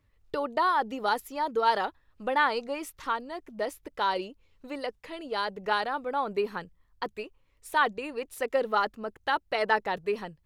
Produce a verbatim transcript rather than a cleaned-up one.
ਟੋਡਾ ਆਦਿਵਾਸੀਆਂ ਦੁਆਰਾ ਬਣਾਏ ਗਏ ਸਥਾਨਕ ਦਸਤਕਾਰੀ ਵਿਲੱਖਣ ਯਾਦਗਾਰਾਂ ਬਣਾਉਂਦੇ ਹਨ ਅਤੇ ਸਾਡੇ ਵਿੱਚ ਸਕਰਵਾਤਮਕਤਾ ਪੈਦਾ ਕਰਦੇ ਹਨ।